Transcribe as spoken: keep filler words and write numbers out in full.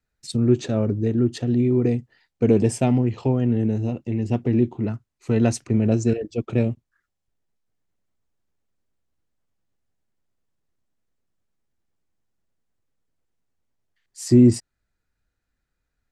es un luchador de lucha libre, pero él estaba muy joven en esa, en esa película. Fue de las primeras de él, yo creo. Sí, sí,